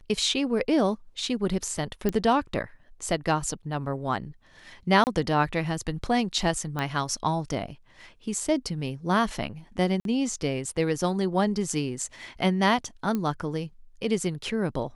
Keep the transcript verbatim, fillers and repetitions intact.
"If she were ill, she would have sent for the doctor," said gossip number one. "Now the doctor has been playing chess in my house all day. He said to me, laughing, that in these days there is only one disease, and that, unluckily, it is incurable.